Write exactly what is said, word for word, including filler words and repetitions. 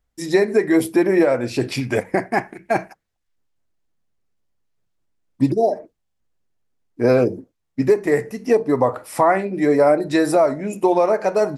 Diyeceğini de gösteriyor yani şekilde. Bir de evet, bir de tehdit yapıyor bak. Fine diyor yani ceza yüz dolara kadar